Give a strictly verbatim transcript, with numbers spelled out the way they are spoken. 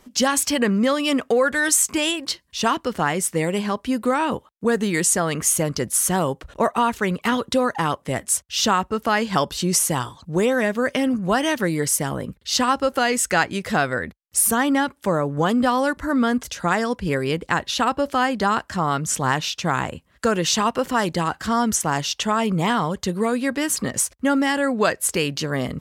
Just hit a million orders stage? Shopify's there to help you grow. Whether you're selling scented soap or offering outdoor outfits, Shopify helps you sell. Wherever and whatever you're selling, Shopify's got you covered. Sign up for a one dollar per month trial period at shopify.com slash try. Go to shopify.com slash try now to grow your business, no matter what stage you're in.